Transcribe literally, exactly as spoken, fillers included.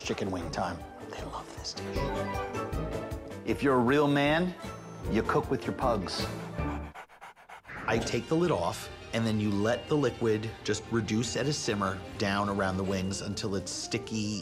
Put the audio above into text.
Chicken wing time. They love this dish. If you're a real man, you cook with your pugs. I take the lid off, and then you let the liquid just reduce at a simmer down around the wings until it's sticky